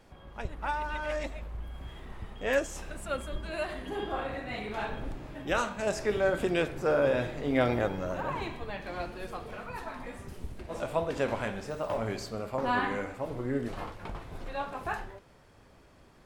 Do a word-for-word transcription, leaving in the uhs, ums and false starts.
Hei, hei! Yes. Sånn som du var i din egen verden. Ja, jeg skulle finne ut uh, inngangen. Uh. Jeg er imponert over at du fant frem det, faktisk. Altså, jeg fant ikke på hjemmesiden til Ahus, men jeg fant det på, på Google. Vil du ha kaffe?